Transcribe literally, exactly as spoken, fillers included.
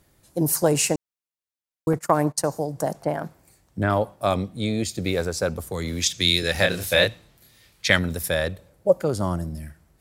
inflation. We're trying to hold that down. Now, um, you used to be, as I said before, you used to be the head of the Fed, chairman of the Fed. What goes on in there?